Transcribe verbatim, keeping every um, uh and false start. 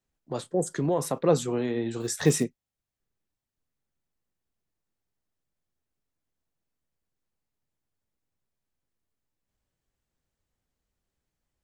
Bah, je pense que moi, à sa place, j'aurais, j'aurais stressé.